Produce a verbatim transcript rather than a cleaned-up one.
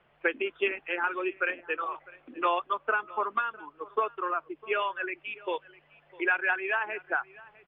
Fetiche es algo diferente, ¿no? Nos, nos transformamos nosotros, la afición, el equipo, y la realidad es esta.